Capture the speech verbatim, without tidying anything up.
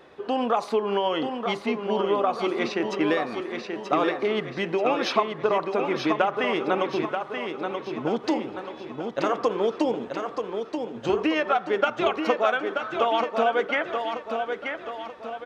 নতুন রাসূল নয়, ইতিপূর্বে রাসূল এসেছিলেন। তাহলে এই বিদউন শব্দের অর্থ কি বিদাতি না নতুন? না নতুন, নতুন, এটার অর্থ নতুন, এটার অর্থ নতুন। যদি এটা বিদাতি অর্থ করেন তো অর্থ হবে কি? তো অর্থ হবে কি?